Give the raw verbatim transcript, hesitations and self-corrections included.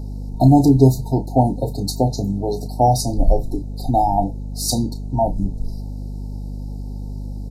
Another difficult point of construction was the crossing of the canal Saint Martin.